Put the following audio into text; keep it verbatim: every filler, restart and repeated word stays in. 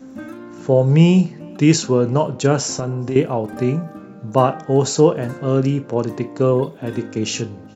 For me, these were not just Sunday outing, but also an early political education.